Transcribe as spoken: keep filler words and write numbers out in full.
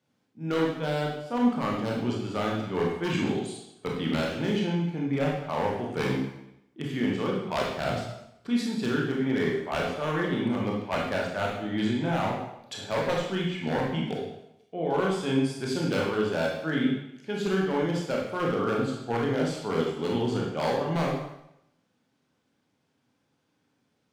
Note that some content was designed to go with visuals, but the imagination can be a powerful thing. If you enjoy the podcast, please consider giving it a five-star rating on the podcast app you're using now to help us reach more people. Or, since this endeavor is ad-free, consider going a step further and supporting us for as little as a dollar a month